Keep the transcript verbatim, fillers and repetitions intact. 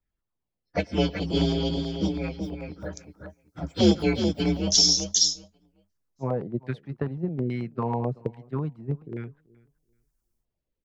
Ouais, il était hospitalisé, mais dans sa vidéo, il disait que